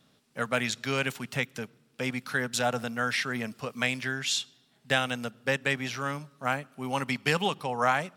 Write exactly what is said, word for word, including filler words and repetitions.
Everybody's good if we take the baby cribs out of the nursery and put mangers down in the bed baby's room, right? We want to be biblical, right?